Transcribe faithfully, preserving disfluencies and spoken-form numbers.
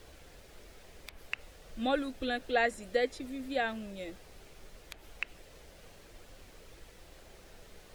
Mɔlu kple klazi detsi vivi ahunye.